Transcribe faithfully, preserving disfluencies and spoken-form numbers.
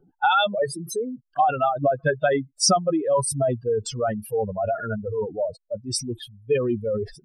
Um, licensing? I don't know. Like they, they, somebody else made the terrain for them. I don't remember who it was, but this looks very, very